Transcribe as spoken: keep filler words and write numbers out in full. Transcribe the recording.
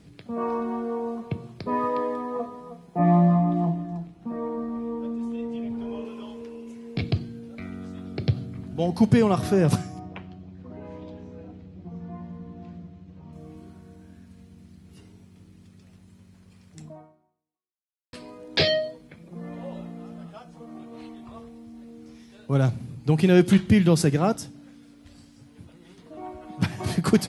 Bon, coupé, on la refait après. Voilà. Donc il n'avait plus de piles dans sa gratte. Écoute.